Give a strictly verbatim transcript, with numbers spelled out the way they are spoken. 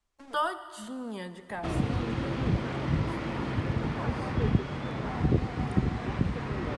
Todinha de casa.